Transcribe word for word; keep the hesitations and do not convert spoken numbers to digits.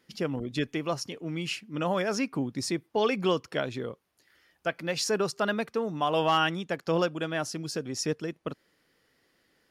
chtěl mluvit, že ty vlastně umíš mnoho jazyků, ty jsi polyglotka, že jo? Tak než se dostaneme k tomu malování, tak tohle budeme asi muset vysvětlit,